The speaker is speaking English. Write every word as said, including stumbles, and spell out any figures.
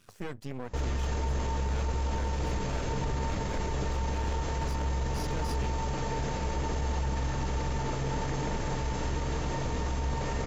clear demarcation.